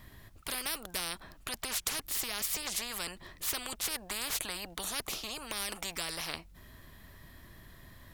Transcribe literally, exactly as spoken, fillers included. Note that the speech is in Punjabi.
ਪ੍ਰਣਬ ਦਾ ਪ੍ਰਤਿਸ਼ਠਿਤ ਸਿਆਸੀ ਜੀਵਨ ਸਮੁੱਚੇ ਦੇਸ਼ ਲਈ ਬਹੁਤ ਹੀ ਮਾਣ ਦੀ ਗੱਲ ਹੈ।